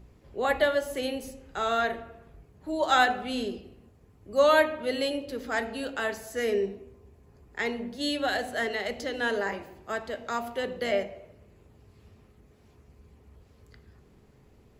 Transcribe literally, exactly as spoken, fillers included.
what our sins are, who are we, God willing to forgive our sin and give us an eternal life after death.